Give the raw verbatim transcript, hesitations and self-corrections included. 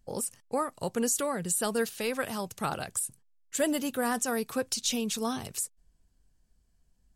or open a store to sell their favorite health products. Trinity grads are equipped to change lives.